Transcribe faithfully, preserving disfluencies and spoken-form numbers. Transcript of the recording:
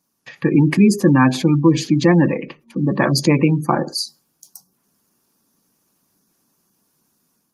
to increase the natural bush regenerate from the devastating fires.